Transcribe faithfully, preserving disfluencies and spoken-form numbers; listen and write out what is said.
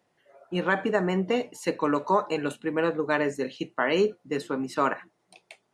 Y rápidamente se colocó en los primeros lugares del hit parade de su emisora.